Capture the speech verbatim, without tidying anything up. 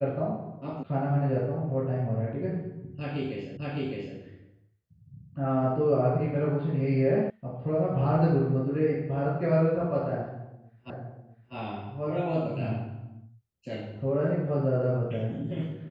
करता हूँ, आप खाना खाने जाता हूँ, बहुत टाइम हो रहा है, ठीक है। हाँ ठीक है सर, हाँ ठीक है सर। आ, तो आखिरी मेरा क्वेश्चन यही है। अब थोड़ा मैं बाहर से पूछूंगा, तुझे भारत के बारे में सब पता है। हाँ हाँ, बहुत। थोड़ा बहुत पता हाँ, है। चलो। थोड़ा नहीं, बहुत ज्यादा पता है।